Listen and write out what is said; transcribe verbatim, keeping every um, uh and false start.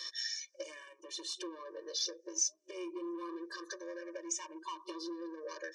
And there's a storm, and the ship is big and warm and comfortable, and everybody's having cocktails in the water.